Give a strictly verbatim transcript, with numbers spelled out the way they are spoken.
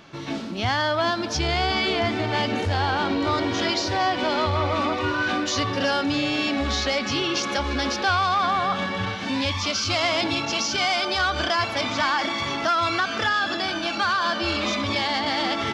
Miałam cię jednak za mądrzejszego. Przykro mi, muszę dziś cofnąć to. Nie ciesz się, nie ciesz się, nie obracaj w żart. To naprawdę nie bawi już mnie.